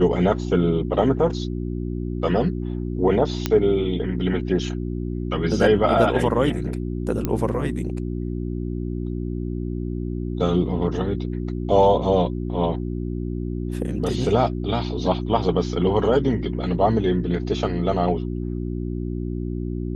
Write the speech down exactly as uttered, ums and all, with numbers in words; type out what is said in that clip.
يبقى نفس البارامترز، تمام، ونفس الامبلمنتيشن. طب ده ده ازاي ده ده بقى الاوفر هي رايدنج يعني ده ده الاوفر رايدنج ده الاوفر رايدنج؟ اه اه اه بس فهمتني؟ لا، لحظه لحظه، بس الاوفر رايدنج انا بعمل الامبلمنتيشن اللي انا عاوزه.